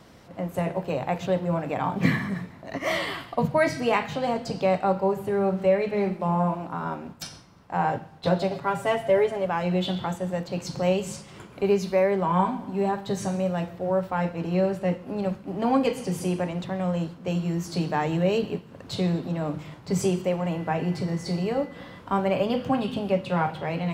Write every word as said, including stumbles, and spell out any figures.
and said, okay, actually we want to get on. Of course, we actually had to get uh, go through a very, very long um, uh, judging process. There is an evaluation process that takes place. It is very long. You have to submit like four or five videos that, you know, no one gets to see, but internally they use to evaluate, if, to, you know, to see if they want to invite you to the studio. Um, and at any point you can get dropped, right? And